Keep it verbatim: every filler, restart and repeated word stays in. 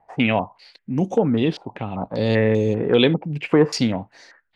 Sim, ó, no começo, cara, eh, eu lembro que, tipo, foi assim, ó.